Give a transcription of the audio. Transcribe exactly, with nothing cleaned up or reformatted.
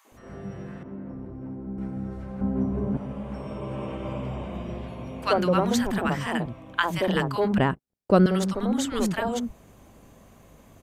Cuando vamos a trabajar, a hacer la compra, cuando nos tomamos unos tragos